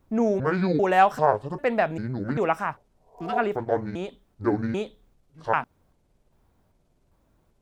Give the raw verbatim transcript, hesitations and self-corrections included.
หนูไม่อยู่แล้วค่ะถ้าเป็นแบบนี้หนูไม่อยู่แล้วค่ะนักการีตอนนี้เดี๋ยวนี้ค่ะ